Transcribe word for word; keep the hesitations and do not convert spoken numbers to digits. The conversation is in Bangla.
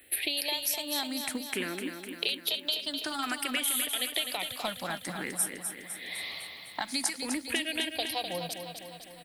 ফ্রিল্যান্সিং এ আমি ঢুকলাম, এর জন্য কিন্তু আমাকে বেশ অনেকটাই কাঠখড় পোড়াতে হয়েছে। আপনি যে অনুপ্রেরণার কথা বলছেন,